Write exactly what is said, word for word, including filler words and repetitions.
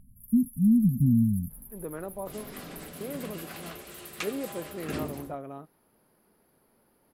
இந்த மெனப்பாசும் சேர்ந்து வந்துச்சுன்னா பெரிய பிரச்சனை இதனால் உண்டாகலாம்.